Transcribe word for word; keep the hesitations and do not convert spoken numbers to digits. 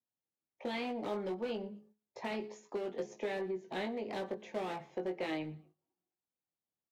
Playing on the wing, Tate scored Australia's only other try for the game.